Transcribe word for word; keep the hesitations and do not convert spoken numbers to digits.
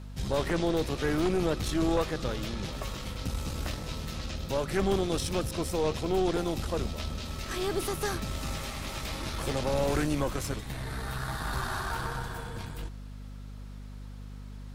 化け物とてうぬが血を分けた因果。化け物の始末こそはこの俺のカルマ。はやぶささん、この場は俺に任せろ。